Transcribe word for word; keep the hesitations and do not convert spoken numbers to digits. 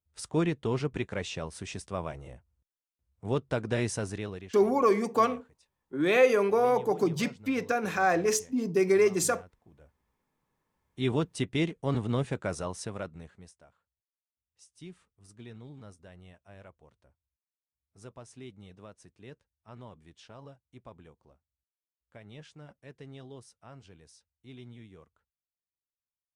вскоре тоже прекращал существование. Вот тогда и созрело решение. И вот теперь он вновь оказался в родных местах. Стив взглянул на здание аэропорта. За последние двадцать лет оно обветшало и поблекло. Конечно, это не Лос-Анджелес или Нью-Йорк.